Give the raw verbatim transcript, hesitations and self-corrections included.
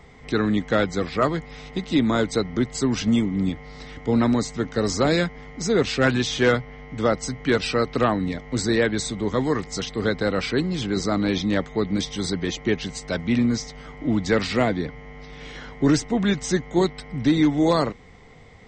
кіраўніка дзяржавы, якія маюць адбыцца ў жніўні. Паўнамоцтвы Карзая завяршаліся двадцать першага траўня. У заяве суду гаворыцца, што гэтае рашэнне звязанае з неабходнасцю забяспечыць стабільнасць у дзяржаве. У рэспубліцы Кот-д'Івуар